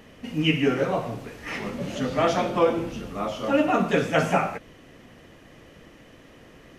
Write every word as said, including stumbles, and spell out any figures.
Nie biorę łapówek. Przepraszam, Toni, przepraszam. Ale mam też zasadę.